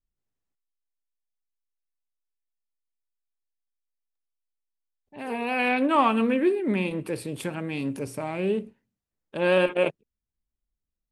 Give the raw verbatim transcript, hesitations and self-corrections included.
Eh, no, non mi viene in mente, sinceramente, sai? Eh,